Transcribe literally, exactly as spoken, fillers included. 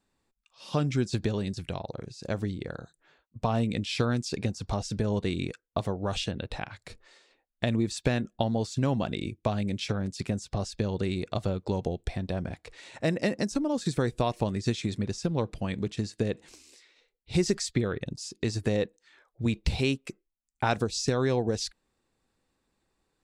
hundreds of billions of dollars every year buying insurance against the possibility of a Russian attack. And we've spent almost no money buying insurance against the possibility of a global pandemic. And, and, and someone else who's very thoughtful on these issues made a similar point, which is that his experience is that we take adversarial risk